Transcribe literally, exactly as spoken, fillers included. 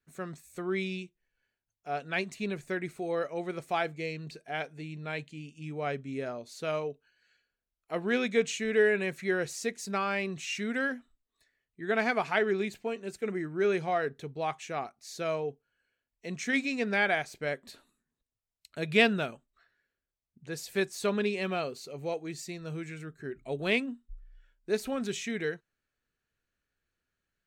from three, uh, nineteen of thirty-four over the five games at the Nike E Y B L. So a really good shooter. And if you're a six nine shooter, you're going to have a high release point, and it's going to be really hard to block shots. So intriguing in that aspect. Again, though, this fits so many M Os of what we've seen the Hoosiers recruit. A wing. This one's a shooter.